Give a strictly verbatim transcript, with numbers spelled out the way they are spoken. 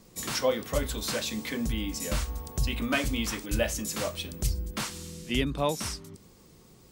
Control your Pro Tools session couldn't be easier, so you can make music with less interruptions. The Impulse